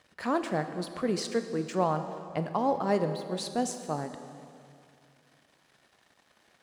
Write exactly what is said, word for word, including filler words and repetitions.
The contract was pretty strictly drawn, and all items were specified.